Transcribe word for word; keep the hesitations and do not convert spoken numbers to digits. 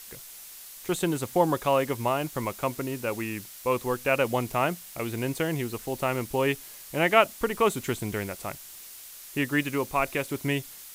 Tristan is a former colleague of mine from a company that we both worked at at one time. I was an intern, he was a full-time employee, and I got pretty close with Tristan during that time. He agreed to do a podcast with me,